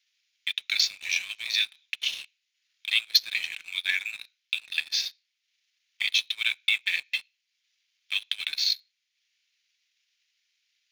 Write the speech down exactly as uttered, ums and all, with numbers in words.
Educação de jovens e adultos. Língua estrangeira moderna, inglês. Editora I B E P. Autoras: